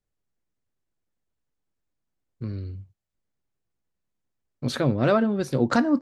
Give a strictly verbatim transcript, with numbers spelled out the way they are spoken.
うん。しかも我々も別にお金を